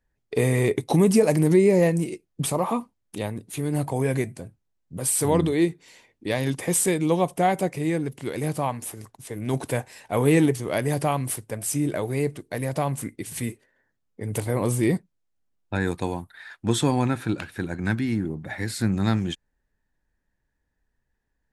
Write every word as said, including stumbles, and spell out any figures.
آه، الكوميديا الأجنبية يعني بصراحة يعني في منها قوية جدا، بس برضو مم. إيه، يعني اللي تحس اللغة بتاعتك هي اللي بتبقى ليها طعم في ال- في النكتة، أو هي اللي بتبقى ليها طعم في التمثيل، أو هي بتبقى ليها طعم في الإفيه. أنت فاهم قصدي إيه؟ ايوه طبعا. بص، هو انا في الأ- في الاجنبي بحس ان انا مش